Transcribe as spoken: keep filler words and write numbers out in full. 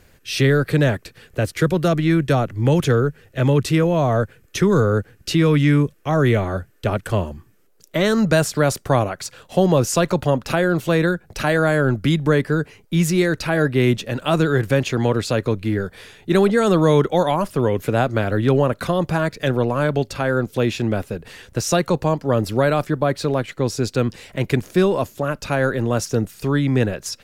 Share Connect. That's w w w dot motor, M O T O R, tourer, T O U R E R, dot com. And Best Rest Products, home of Cycle Pump Tire Inflator, Tire Iron Bead Breaker, Easy Air Tire Gauge, and other adventure motorcycle gear. You know, when you're on the road, or off the road for that matter, you'll want a compact and reliable tire inflation method. The Cycle Pump runs right off your bike's electrical system and can fill a flat tire in less than three minutes.